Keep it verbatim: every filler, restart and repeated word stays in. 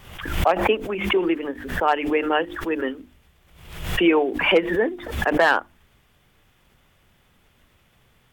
I think we still live in a society where most women feel hesitant about